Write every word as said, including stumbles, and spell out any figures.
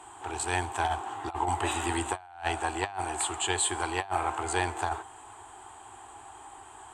rappresenta la competitività italiana, il successo italiano, rappresenta